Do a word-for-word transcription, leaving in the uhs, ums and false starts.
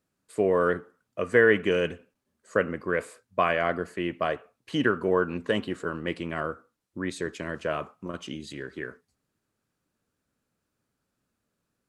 for a very good Fred McGriff biography by Peter Gordon. Thank you for making our research and our job much easier here.